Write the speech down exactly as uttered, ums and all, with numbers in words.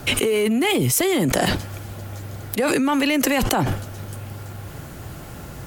Eh, nej, säger inte. Jag, man vill inte veta.